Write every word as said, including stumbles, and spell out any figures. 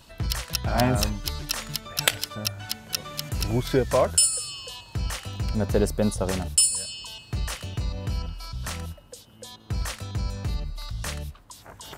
Eins. Ähm, wie heißt der? Borussia Park. Mercedes-Benz Arena.